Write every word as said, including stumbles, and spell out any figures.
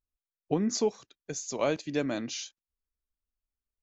Unzucht ist so alt wie der Mensch.